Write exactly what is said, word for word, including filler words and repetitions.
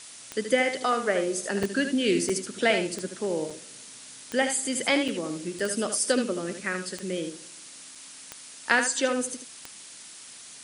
The dead are raised, and the good news is proclaimed to the poor. Blessed is anyone who does not stumble on account of me. As John's